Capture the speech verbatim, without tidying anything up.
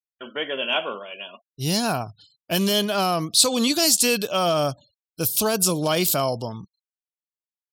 they're bigger than ever right now. Yeah. And then, um, so when you guys did uh, the Threads of Life album,